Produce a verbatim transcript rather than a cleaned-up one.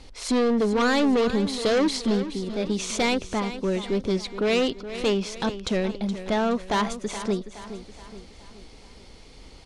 Soon the wine made him so sleepy that he sank backwards with his great face upturned and fell fast asleep.